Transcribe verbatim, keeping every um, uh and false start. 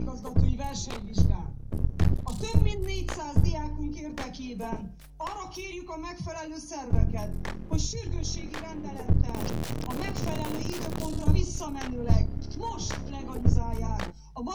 igazgatói versenyvizsgát. A több mint négyszáz diákunk érdekében arra kérjük a megfelelő szerveket, hogy sürgősségi rendelettel a megfelelő időpontra visszamenőleg most legalizálják